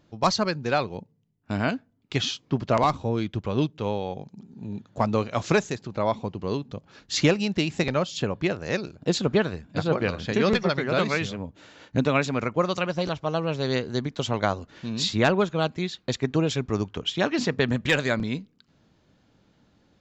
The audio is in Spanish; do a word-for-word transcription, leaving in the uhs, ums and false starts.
vas a vender algo, ajá, que es tu trabajo y tu producto, cuando ofreces tu trabajo o tu producto, si alguien te dice que no, se lo pierde él. Él se lo pierde. Él se lo pierde. O sea, sí, yo sí, tengo sí, clarísimo. clarísimo. Yo tengo clarísimo. Recuerdo otra vez ahí las palabras de, de Víctor Salgado. Mm-hmm. Si algo es gratis, es que tú eres el producto. Si alguien se me pierde a mí,